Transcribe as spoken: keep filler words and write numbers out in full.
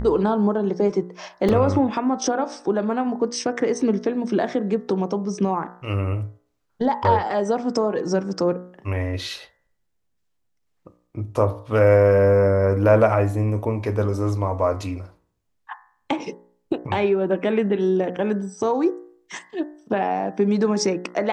قلناها المرة اللي فاتت، اللي هو اسمه امم محمد شرف، ولما انا ما كنتش فاكرة اسم الفيلم وفي الاخر جبته مطب صناعي. امم لا، طيب آه، ظرف طارق، ظرف طارق. ماشي. طب آه، لا لا، عايزين نكون كده لزاز مع بعضينا. ايوه، ده خالد ال... خالد الصاوي. ف- في ميدو مشاكل.